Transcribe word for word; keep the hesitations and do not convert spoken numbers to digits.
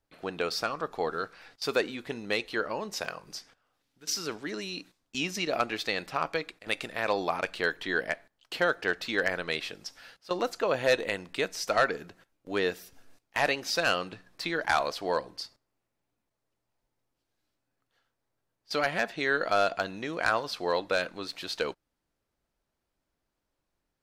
Windows Sound Recorder so that you can make your own sounds. This is a really easy to understand topic, and it can add a lot of character to your, character to your animations. So let's go ahead and get started with adding sound to your Alice worlds. So I have here a, a new Alice world that was just opened.